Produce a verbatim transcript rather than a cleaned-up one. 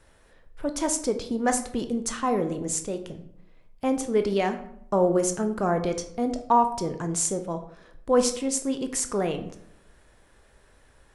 protested he must be entirely mistaken. Aunt Lydia, always unguarded and often uncivil, boisterously exclaimed,